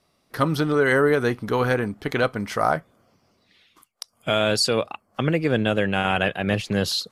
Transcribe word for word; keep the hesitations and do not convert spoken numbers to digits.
comes into their area, they can go ahead and pick it up and try? Uh, so I'm going to give another nod. I, I mentioned this